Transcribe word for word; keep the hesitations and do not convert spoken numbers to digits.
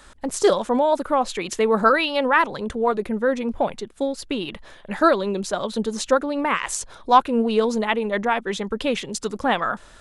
And still, from all the cross streets, they were hurrying and rattling toward the converging point at full speed, and hurling themselves into the struggling mass, locking wheels and adding their drivers' imprecations to the clamor.